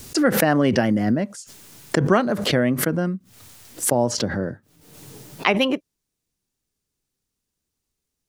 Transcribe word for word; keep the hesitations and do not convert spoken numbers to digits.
Because of her family dynamics, the brunt of caring for them falls to her. I think